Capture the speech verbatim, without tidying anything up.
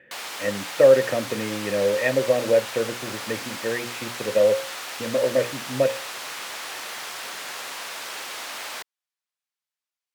and start a company. You know, Amazon Web Services is making it very cheap to develop, you know, or much much